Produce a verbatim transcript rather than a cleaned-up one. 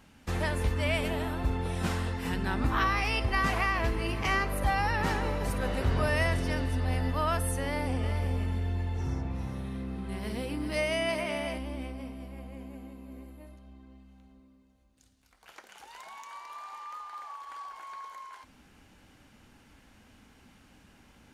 And I might not have the answers, but the questions make more sense. Amen.